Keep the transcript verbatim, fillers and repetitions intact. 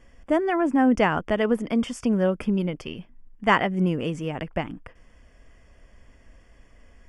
then there was no doubt that it was an interesting little community, that of the new Asiatic Bank.